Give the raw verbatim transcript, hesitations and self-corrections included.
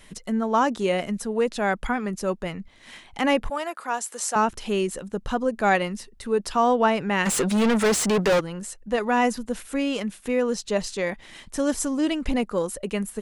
in the loggia into which our apartments open, and I point across the soft haze of the public gardens to a tall white mass of university buildings that rise with a free and fearless gesture to lift saluting pinnacles against the